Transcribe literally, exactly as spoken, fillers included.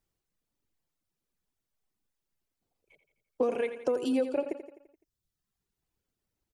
Correcto. Y yo creo que